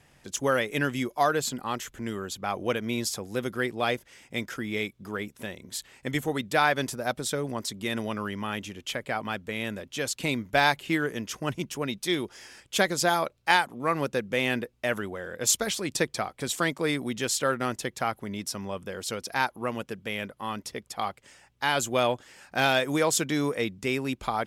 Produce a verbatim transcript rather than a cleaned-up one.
It's where I interview artists and entrepreneurs about what it means to live a great life and create great things. And before we dive into the episode, once again, I want to remind you to check out my band that just came back here in twenty twenty-two. Check us out at Run With It Band everywhere, especially TikTok, because frankly, we just started on TikTok. We need some love there. So it's at Run With It Band on TikTok as well. Uh, we also do a daily podcast